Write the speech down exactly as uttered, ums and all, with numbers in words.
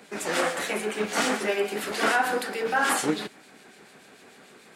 Ça doit être très éclectique. Vous avez été photographe au tout départ. Oui.